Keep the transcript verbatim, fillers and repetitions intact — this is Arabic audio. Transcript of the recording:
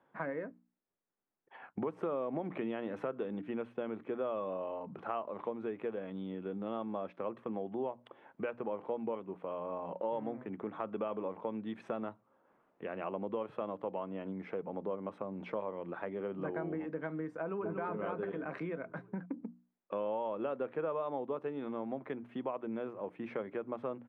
حقيقيه؟ بص، ممكن يعني اصدق ان في ناس بتعمل كده، بتحقق ارقام زي كده يعني، لان انا لما اشتغلت في الموضوع بعت بارقام برضه، فا اه امم. ممكن يكون حد باع بالارقام دي في سنة، يعني على مدار سنة طبعا، يعني مش هيبقى مدار مثلا شهر ولا حاجة غير ده كان بي... لو ده كان بيساله البيعه موسم بتاعتك اعدادي. الاخيره. اه لا، ده كده بقى موضوع تاني، لانه ممكن في بعض الناس او في شركات مثلا